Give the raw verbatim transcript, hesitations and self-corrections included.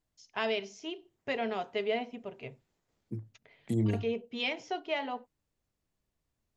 A ver, sí, pero no, te voy a decir por qué. Dime. Porque pienso que a los